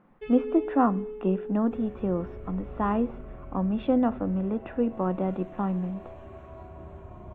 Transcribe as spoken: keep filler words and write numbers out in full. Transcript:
Mister Trump gave no details on the size or mission of a military border deployment.